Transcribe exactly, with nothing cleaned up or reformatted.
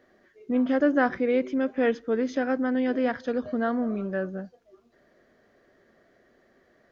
نیمکت ذخیره تیم پرسپولیس چقدر منو یاد یخچال خونمون میندازه.